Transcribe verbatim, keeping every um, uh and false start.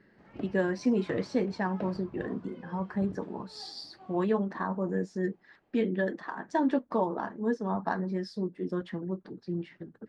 一个心理学现象或是原理，然后可以怎么活用它，或者是辨认它，这样就够了。你为什么要把那些数据都全部读进去呢？